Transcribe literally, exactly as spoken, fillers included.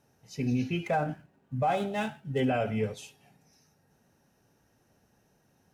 Significan "vaina de labios".